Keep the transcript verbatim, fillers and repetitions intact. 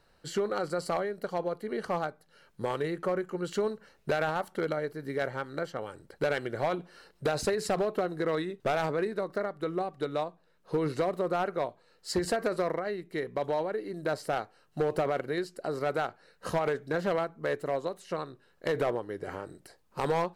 کمیسیون از دسته‌های انتخاباتی می‌خواهد مانع کار کمیسیون در هفت ولایت دیگر هم نشوند. در همین حال دسته ثبات و همگرایی به رهبری دکتر عبدالله عبدالله هشدار داده هرگاه سیصد هزار رأی که به باور این دسته معتبر نیست از رده خارج نشود به اعتراضاتشان ادامه می‌دهند. اما